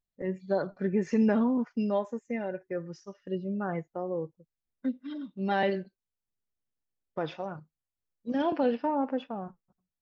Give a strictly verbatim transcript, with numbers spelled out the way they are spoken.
Exa- Porque senão, nossa senhora, filho, eu vou sofrer demais, tá louco. Mas, pode falar. Não, pode falar, pode falar.